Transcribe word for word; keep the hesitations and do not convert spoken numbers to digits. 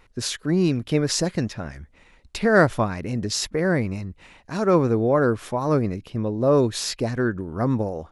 The scream came a second time, terrified and despairing, and out over the water following it came a low, scattered rumble.